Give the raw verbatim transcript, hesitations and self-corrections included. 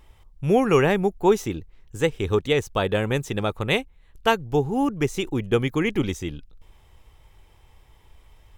মোৰ ল'ৰাই মোক কৈছিল যে শেহতীয়া স্পাইডাৰ-মেন চিনেমাখনে তাক বহুত বেছি উদ্যমী কৰি তুলিছিল।